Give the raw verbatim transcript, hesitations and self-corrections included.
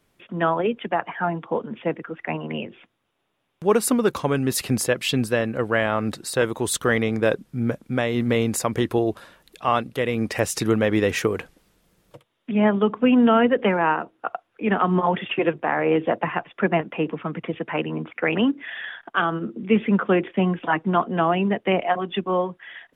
knowledge about how important cervical screening is. What are some of the common misconceptions then around cervical screening that m- may mean some people aren't getting tested when maybe they should? Yeah, look, we know that there are, you know, a multitude of barriers that perhaps prevent people from participating in screening. Um, this includes things like not knowing that they're eligible